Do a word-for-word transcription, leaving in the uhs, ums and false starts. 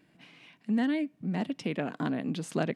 And then I meditated on it and just let it